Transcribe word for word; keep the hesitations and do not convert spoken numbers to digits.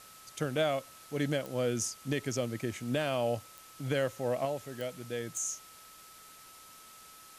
It turned out what he meant was Nick is on vacation now, therefore I'll figure out the dates.